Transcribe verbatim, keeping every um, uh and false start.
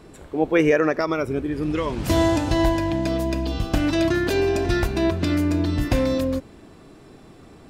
¿Cómo puedes llegar a una cámara si no tienes un dron?